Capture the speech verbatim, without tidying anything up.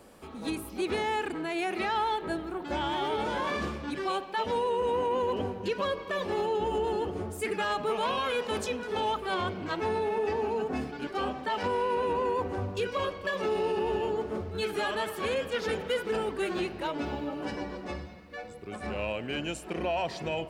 Если верная рядом рука, и потому, и потому всегда бывает очень плохо одному. И потому, и потому нельзя на свете жить без друга никому. С друзьями не страшно